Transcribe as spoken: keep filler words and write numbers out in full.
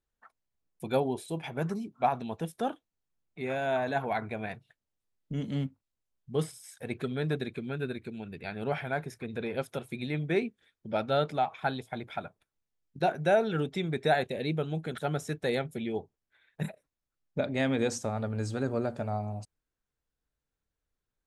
في جو الصبح بدري بعد ما تفطر، يا لهو على الجمال. م-م. بص، ريكومندد ريكومندد ريكومندد يعني. روح هناك اسكندريه، افطر في جليم باي، وبعدها اطلع حلي في حليب حلب. ده ده الروتين بتاعي تقريبا، ممكن خمس ست ايام في اليوم. لا جامد يا اسطى. انا بالنسبه لي بقول لك، انا